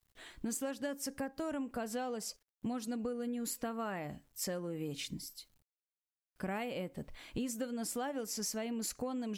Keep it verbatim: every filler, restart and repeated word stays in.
наслаждаться которым, казалось, можно было не уставая целую вечность. Край этот издавна славился своим исконным